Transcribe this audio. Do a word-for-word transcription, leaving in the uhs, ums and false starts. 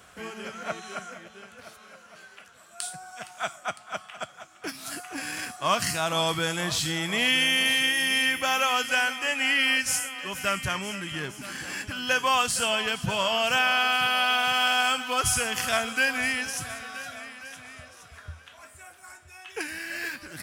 آه خرابه نشینی برازنده نیست. گفتم تموم دیگه. لباسای پارم واسه خنده نیست.